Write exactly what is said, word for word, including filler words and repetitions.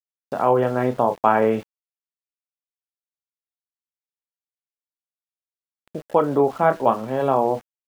จะเอายังไงต่อไปทุกคนดูคาดหวังให้เรา